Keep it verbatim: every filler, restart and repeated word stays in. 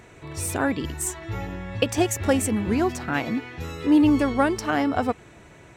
Sardes. It takes place in real time, meaning the runtime of a